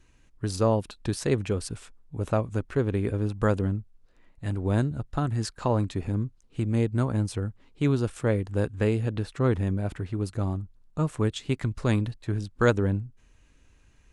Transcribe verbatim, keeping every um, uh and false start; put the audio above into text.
resolved to save Joseph without the privity of his brethren. And when, upon his calling to him, he made no answer, he was afraid that they had destroyed him after he was gone, of which he complained to his brethren.